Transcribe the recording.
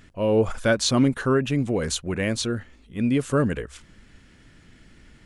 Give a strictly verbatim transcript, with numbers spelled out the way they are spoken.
Oh, that some encouraging voice would answer in the affirmative.